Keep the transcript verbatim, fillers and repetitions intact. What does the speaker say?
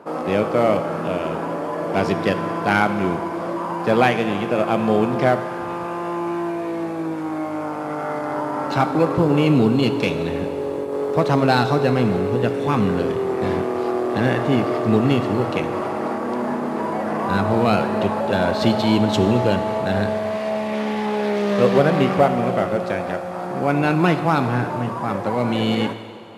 เดี๋ยวก็แปดสิบเจ็ดตามอยู่จะไล่กันอย่างนี้ตลอดหมุนครับขับรถพวกนี้หมุนเนี่ยเก่งนะฮะเพราะธรรมดาเขาจะไม่หมุนเขาจะคว่ำเลยนะฮะอันนั้นที่หมุนนี่ถือว่าเก่งนะเพราะว่าจุด ซี จี มันสูงเหลือเกินนะฮะวันนั้นมีคว่ำหรือเปล่าเข้าใจครับวันนั้นไม่คว่ำฮะไม่คว่ำแต่ว่ามี